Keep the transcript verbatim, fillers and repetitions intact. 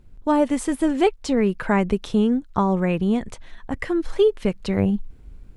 "Why, this is a victory!" cried the king, all radiant. "A complete victory!"